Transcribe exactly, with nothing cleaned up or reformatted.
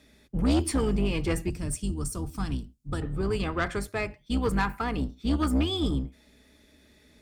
We tuned in just because he was so funny, but really in retrospect, he was not funny. He was mean.